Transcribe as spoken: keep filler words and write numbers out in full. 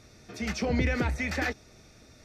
چون میره مسیر